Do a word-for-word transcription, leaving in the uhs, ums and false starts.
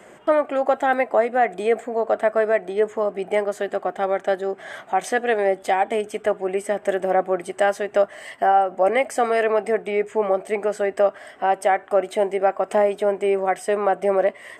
प्रथम क्लू कथा आम कह डीएफओ कथा कह डीएफओ विद्या सहित कथबार्ता जो व्हाट्सएप चाट होती तो पुलिस हाथ में धरा पड़ी ता सहित अनेक समय डीएफओ मंत्री सहित चाट कर कथा व्हाट्सएप माध्यम